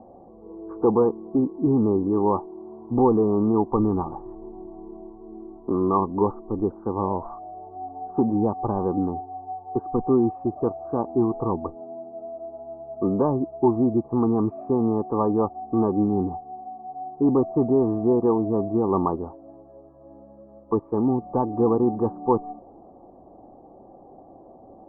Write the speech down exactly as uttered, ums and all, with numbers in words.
чтобы и имя его более не упоминалось. Но, Господи Саваоф, судья праведный, испытующий сердца и утробы, дай увидеть мне мщение Твое над ними, ибо Тебе верил я дело мое. Посему так говорит Господь: